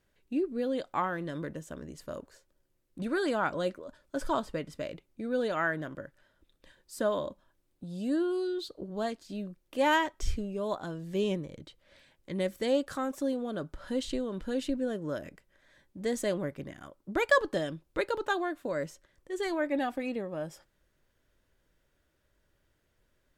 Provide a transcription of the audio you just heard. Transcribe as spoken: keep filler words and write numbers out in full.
you really are a number to some of these folks. You really are. Like, let's call a spade a spade. You really are a number. So use what you got to your advantage. And if they constantly want to push you and push you, be like, look, this ain't working out. Break up with them. Break up with that workforce. This ain't working out for either of us.